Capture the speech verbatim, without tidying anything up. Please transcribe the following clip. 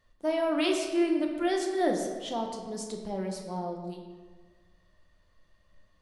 "They are rescuing the prisoners!" shouted Mister Parris wildly.